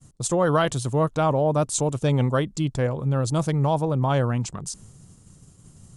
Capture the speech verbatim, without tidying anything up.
The story writers have worked out all that sort of thing in great detail, and there is nothing novel in my arrangements.